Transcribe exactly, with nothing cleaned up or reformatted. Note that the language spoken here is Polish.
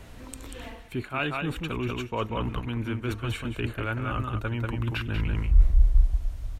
Wjechaliśmy w Czeluść po odłamku między Wyspą Świętej Heleny a kątami publicznymi.